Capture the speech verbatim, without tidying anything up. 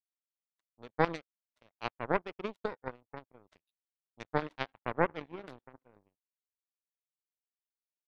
Me pone a favor de Cristo o en contra de Cristo. Me pone a favor del bien o en contra del bien.